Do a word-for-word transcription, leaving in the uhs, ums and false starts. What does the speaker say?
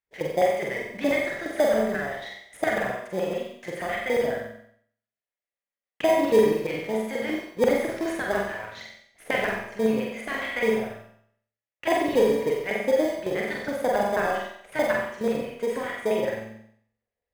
تذكر بنسخة سبعة عشر سبعة اثنين تسعة ثلاثة. كان يوم الفستيفال بنسخة سبعة عشر سبعة اثنين تسعة ثلاثة. كان يوم الفستيفال بنسخة سبعة عشر سبعة اثنين تسعة ثلاثة.